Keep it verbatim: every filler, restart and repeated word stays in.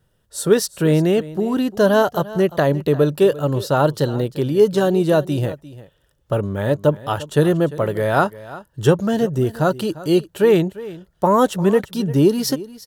Swiss ट्रेनें पूरी तरह अपने टाइमटेबल के अनुसार चलने के लिए जानी जाती हैं, पर मैं तब आश्चर्य में पड़ गया जब मैंने देखा कि एक ट्रेन पाँच मिनट की देरी से